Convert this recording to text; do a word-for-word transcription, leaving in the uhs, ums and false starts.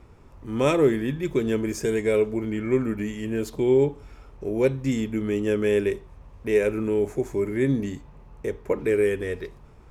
maaroy liɗɗi ko ñamri Sénégal ɓurdi lollude UNESCO waddi ɗum e ñamele ɗe aduna o fof rendi e poɗɗe renede